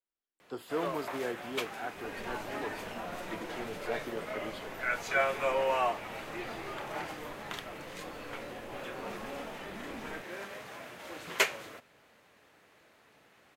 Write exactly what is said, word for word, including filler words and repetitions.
The film was the idea of actor Ted Hamilton, who became executive producer.